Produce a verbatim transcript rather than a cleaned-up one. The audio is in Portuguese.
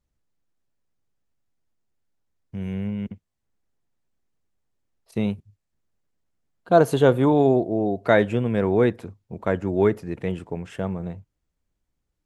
Hum, sim. Cara, você já viu o, o Kaiju número oito? O Kaiju oito, depende de como chama, né?